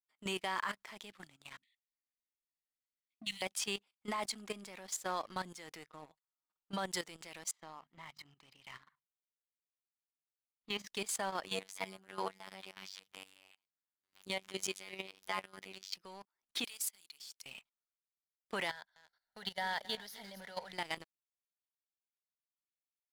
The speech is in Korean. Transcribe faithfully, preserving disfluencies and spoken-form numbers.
네가 악하게 보느냐? 이같이 나중된 자로서 먼저 되고 먼저 된 자로서 나중되리라. 예수께서 예루살렘으로 올라가려 하실 때에 열두 제자를 따로 들이시고 길에서 이르시되, 보라, 우리가 예루살렘으로 올라가노